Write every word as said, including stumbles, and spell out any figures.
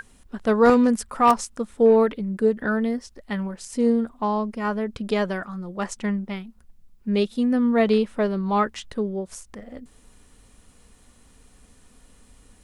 But the Romans crossed the ford in good earnest, and were soon all gathered together on the western bank, making them ready for the march to Wulfstead.